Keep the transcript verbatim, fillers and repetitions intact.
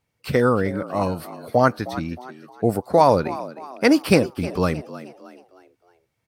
caring of quantity over quality. And he can't be blamed.